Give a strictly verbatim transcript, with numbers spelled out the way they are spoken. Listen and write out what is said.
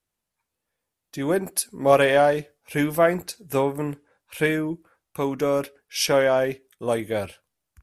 Duwynt moreau, rhywfaint, ddwfn, rhyw, powdwr, sioeau, Loegr.